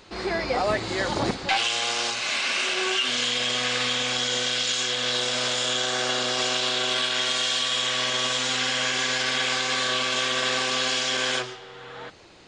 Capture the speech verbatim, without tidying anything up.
Curious. I like the airplane.